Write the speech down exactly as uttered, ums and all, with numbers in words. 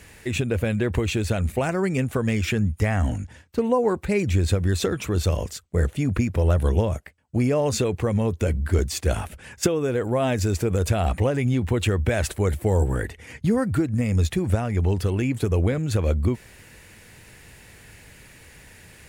Information Defender pushes unflattering information down to lower pages of your search results where few people ever look. We also promote the good stuff so that it rises to the top, letting you put your best foot forward. Your good name is too valuable to leave to the whims of a Google.